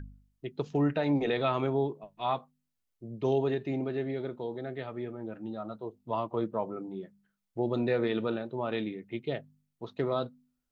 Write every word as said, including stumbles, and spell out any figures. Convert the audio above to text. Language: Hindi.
एक तो फुल टाइम मिलेगा हमें वो। आप दो बजे तीन बजे भी अगर कहोगे ना कि अभी हमें घर नहीं जाना, तो वहाँ कोई प्रॉब्लम नहीं है। वो बंदे अवेलेबल हैं तुम्हारे लिए, ठीक है। उसके बाद